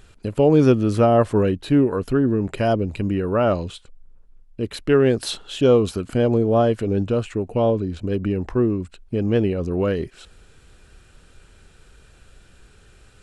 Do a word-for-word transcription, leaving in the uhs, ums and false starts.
If only the desire for a two- or three-room cabin can be aroused, experience shows that family life and industrial qualities may be improved in many other ways.